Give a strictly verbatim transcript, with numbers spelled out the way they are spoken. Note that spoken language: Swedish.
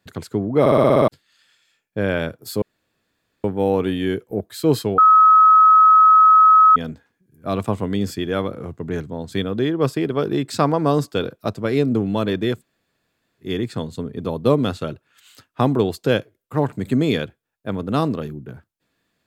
Karlskoga. Eh, så var det ju också så i alla fall från min sida, jag var på helt vansinnig. Och det är bara att se, det var det gick samma mönster, att det var en domare, det är Eriksson som idag dömer S H L. Han blåste klart mycket mer än vad den andra gjorde.